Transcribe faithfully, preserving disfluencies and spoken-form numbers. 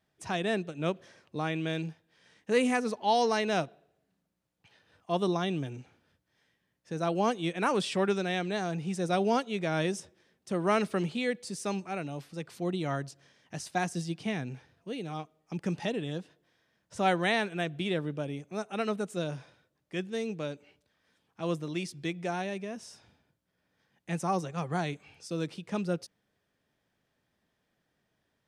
tight end, but nope, linemen. And then he has us all line up, all the linemen. He says, I want you, and I was shorter than I am now, and he says, I want you guys to run from here to some, I don't know, like forty yards as fast as you can. Well, you know, I'm competitive, so I ran and I beat everybody. I don't know if that's a good thing, but I was the least big guy, I guess. And so I was like, all right. So the, he comes up to